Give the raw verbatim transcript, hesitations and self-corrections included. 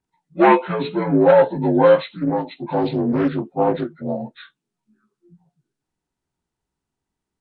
Work has been rough in the last few months because of a major project launch.